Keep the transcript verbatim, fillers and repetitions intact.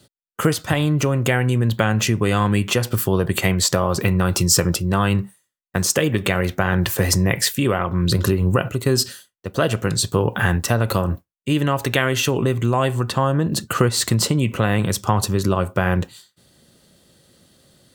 Chris Payne joined Gary Numan's band Tubeway Army just before they became stars in nineteen seventy-nine and stayed with Gary's band for his next few albums, including Replicas, The Pleasure Principle and Telecon. Even after Gary's short-lived live retirement, Chris continued playing as part of his live band